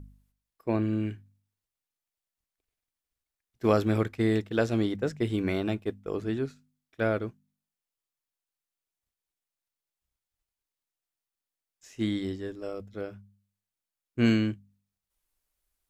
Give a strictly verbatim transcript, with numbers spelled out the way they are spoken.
con... Tú vas mejor que, que las amiguitas, que Jimena, que todos ellos. Claro. Sí, ella es la otra. Mm,